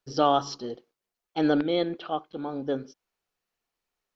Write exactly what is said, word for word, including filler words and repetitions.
exhausted, and the men talked among themselves.